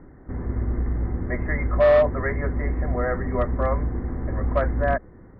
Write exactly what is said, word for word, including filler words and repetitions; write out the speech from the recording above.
Make sure you call the radio station wherever you are from and request that.